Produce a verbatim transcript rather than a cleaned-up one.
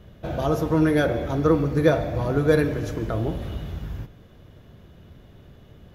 బాలసుబ్రహ్మణ్యం గారు అందరూ ముద్దుగా బాలు గారు అని పిలుచుకుంటాము.